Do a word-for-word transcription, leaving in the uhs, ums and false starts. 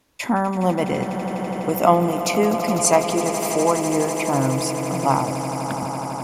Term limited, with only two consecutive four-year terms allowed.